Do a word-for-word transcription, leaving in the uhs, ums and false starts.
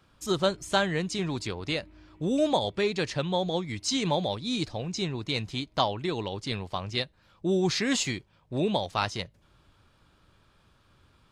四分，三人进入酒店。吴某背着陈某某与季某某一同进入电梯，到六楼进入房间。五时许，吴某发现